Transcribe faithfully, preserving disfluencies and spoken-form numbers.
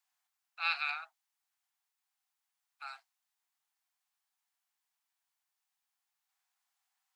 Uhum. Tá.